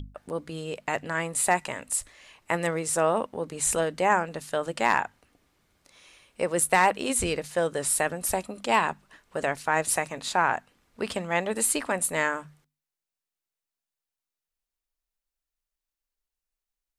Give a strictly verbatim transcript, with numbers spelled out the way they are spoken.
will be at nine seconds, and the result will be slowed down to fill the gap. It was that easy to fill this seven second gap with our five second shot. We can render the sequence now.